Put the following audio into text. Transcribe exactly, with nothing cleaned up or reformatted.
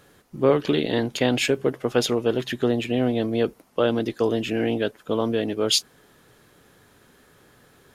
Berkeley, and Ken Shepard, Professor of Electrical Engineering and Biomedical Engineering at Columbia University.